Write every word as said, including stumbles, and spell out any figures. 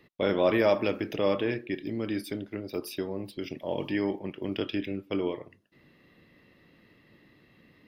Bei variabler Bitrate geht immer die Synchronisation zwischen Audio und Untertiteln verloren.